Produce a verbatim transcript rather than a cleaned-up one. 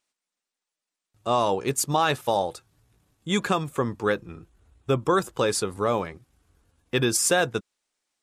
Oh, it's my fault. You come from Britain, the birthplace of rowing. It is said that